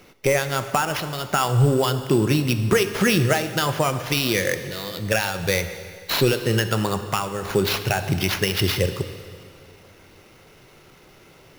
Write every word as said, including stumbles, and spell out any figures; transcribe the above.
Kaya nga, para sa mga tao who want to really break free right now from fear, no? Grabe. Sulat din na itong mga powerful strategies na isi-share ko.